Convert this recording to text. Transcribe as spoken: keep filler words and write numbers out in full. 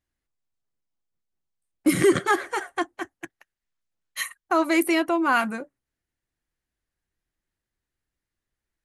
Talvez tenha tomado.